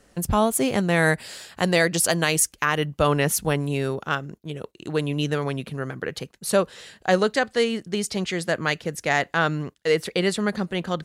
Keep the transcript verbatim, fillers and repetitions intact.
policy, and they're and they're just a nice added bonus when you um you know when you need them or when you can remember to take them. So I looked up the these tinctures that my kids get. Um, it's it is from a company called